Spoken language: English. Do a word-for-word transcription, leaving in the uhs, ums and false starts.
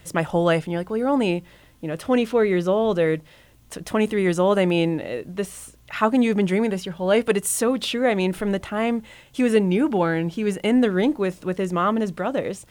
it's my whole life. And you're like, well, you're only, you know, twenty-four years old or t- twenty-three years old. I mean, this, how can you have been dreaming this your whole life? But it's so true. I mean, from the time he was a newborn, he was in the rink with, with his mom and his brothers.